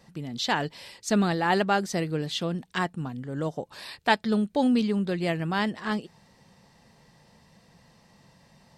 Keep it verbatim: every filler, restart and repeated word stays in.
pinansyal sa mga lalabag sa regulasyon at manloloko. tatlong milyong dolyar naman ang